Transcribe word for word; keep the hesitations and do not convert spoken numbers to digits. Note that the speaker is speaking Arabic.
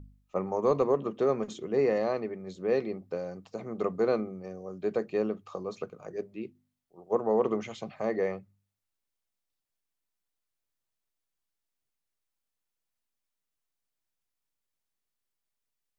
فالموضوع ده برضه بتبقى مسؤولية يعني بالنسبة لي، أنت أنت تحمد ربنا إن والدتك هي اللي بتخلّص لك الحاجات دي، والغُربة برضه مش أحسن حاجة يعني.